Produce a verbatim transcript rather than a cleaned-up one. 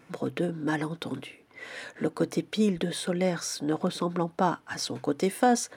de malentendus. Le côté pile de Solers ne ressemblant pas à son côté face,